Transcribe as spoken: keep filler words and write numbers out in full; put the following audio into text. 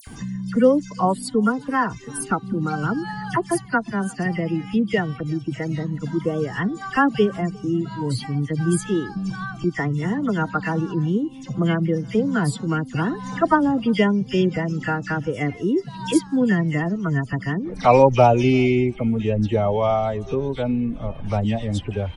Grove of Sumatera, Sabtu malam, atas prakarsa dari Bidang Pendidikan dan Kebudayaan K B R I Washington D C. Ditanya mengapa kali ini mengambil tema Sumatera, Kepala Bidang P dan K K B R I, Ismu Nandar mengatakan, kalau Bali kemudian Jawa itu kan uh, banyak yang sudah